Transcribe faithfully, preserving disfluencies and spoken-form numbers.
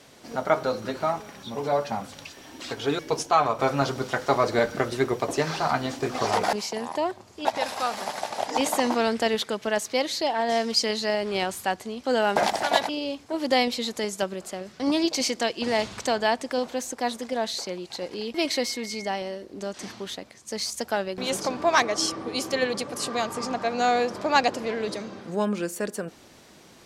Naprawdę oddycha, mruga oczami. Także już podstawa pewna, żeby traktować go jak prawdziwego pacjenta, a nie jak tylko lek. Myślę to i pierwowe. Jestem wolontariuszką po raz pierwszy, ale myślę, że nie ostatni. Podoba mi się i no, wydaje mi się, że to jest dobry cel. Nie liczy się to, ile kto da, tylko po prostu każdy grosz się liczy i większość ludzi daje do tych puszek, coś, cokolwiek. Jest komu pomagać. Jest tyle ludzi potrzebujących, że na pewno pomaga to wielu ludziom. W Łomży sercem